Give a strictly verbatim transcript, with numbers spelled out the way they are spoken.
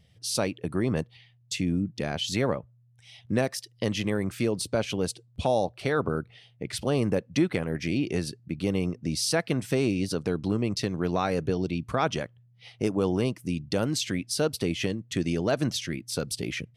site agreement two dash zero. Next, engineering field specialist Paul Kerberg explained that Duke Energy is beginning the second phase of their Bloomington Reliability Project. It will link the Dunn Street substation to the eleventh Street substation.